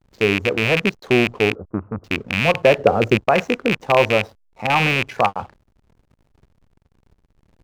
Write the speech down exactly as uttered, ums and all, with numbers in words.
is that we have this tool called efficiency. And what that does, it basically tells us how many trucks